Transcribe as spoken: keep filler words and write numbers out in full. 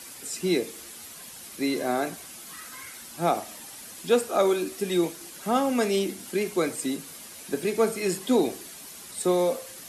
It's here, three and half. Just I will tell you how many frequency. The frequency is two, so